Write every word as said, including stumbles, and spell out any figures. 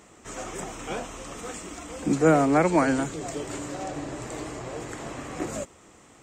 Да, нормально.